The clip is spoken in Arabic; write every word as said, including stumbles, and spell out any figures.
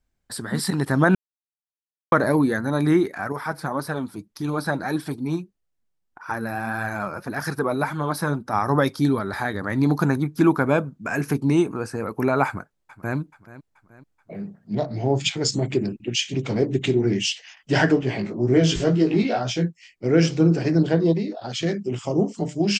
بس بحس ان تمن اوفر قوي. يعني انا ليه اروح ادفع مثلا في الكيلو مثلا ألف جنيه، على في الاخر تبقى اللحمه مثلا بتاع ربع كيلو ولا حاجه، مع اني ممكن اجيب كيلو كباب ب ألف جنيه بس يبقى كلها لحمه. فاهم؟ لا، ما هو مفيش حاجه اسمها كده، ما تقولش كيلو كباب بكيلو ريش. دي حاجه ودي حاجه. والريش غاليه ليه؟ عشان الريش الضاني تحديدا غاليه ليه؟ عشان الخروف ما فيهوش